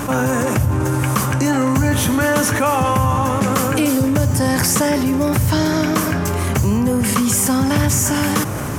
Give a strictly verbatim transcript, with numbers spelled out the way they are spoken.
Et le moteur s'allume enfin, nos vies s'enlacent.